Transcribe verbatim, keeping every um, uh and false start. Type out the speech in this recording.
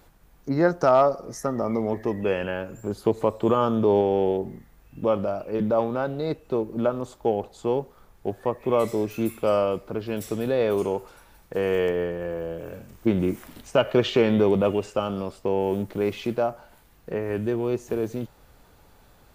In realtà sta andando molto bene, sto fatturando, guarda, è da un annetto, l'anno scorso ho fatturato circa trecentomila euro, eh, quindi sta crescendo da quest'anno, sto in crescita e devo essere sincero.